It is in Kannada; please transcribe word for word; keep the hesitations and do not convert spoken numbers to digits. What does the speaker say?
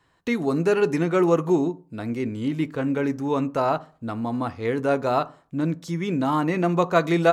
ಟಿ ಒಂದೆರಡ್ ದಿನಗಳ್ವರ್ಗೂ ನಂಗೆ ನೀಲಿ ಕಣ್ಗಳಿದ್ವು ಅಂತ ನಮ್ಮಮ್ಮ ಹೇಳ್ದಾಗ ನನ್ ಕಿವಿ ನಾನೇ ನಂಬಕ್ಕಾಗ್ಲಿಲ್ಲ.